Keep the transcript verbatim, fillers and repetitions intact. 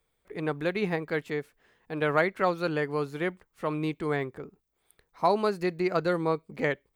in a bloody handkerchief, and the right trouser leg was ripped from knee to ankle. How much did the other mug get?